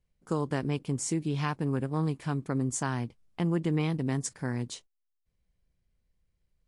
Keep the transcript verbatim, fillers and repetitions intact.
Gold that made kintsugi happen would have only come from inside, and would demand immense courage.